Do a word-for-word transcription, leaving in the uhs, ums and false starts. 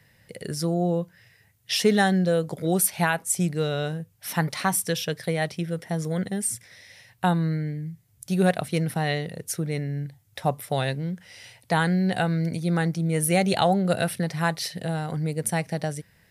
so schillernde, großherzige, fantastische, kreative Person ist. Ähm, die gehört auf jeden Fall zu den Top-Folgen. Dann ähm, jemand, die mir sehr die Augen geöffnet hat äh, und mir gezeigt hat, dass ich